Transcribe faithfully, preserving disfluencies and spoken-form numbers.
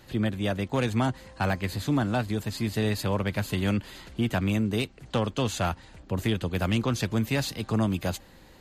primer día de Cuaresma, a la que se suman las diócesis de Segorbe, Castellón y también de Tortosa. Por cierto, que también consecuencias económicas.